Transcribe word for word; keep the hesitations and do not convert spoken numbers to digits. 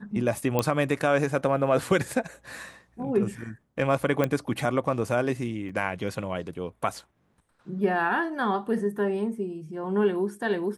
y lastimosamente cada vez está tomando más fuerza. Uy, Entonces es más frecuente escucharlo cuando sales y nada, yo eso no bailo, yo paso. ya, no, pues está bien, si, si a uno le gusta, le gusta.